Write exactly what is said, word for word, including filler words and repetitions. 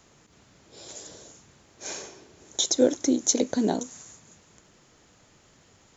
четвертый телеканал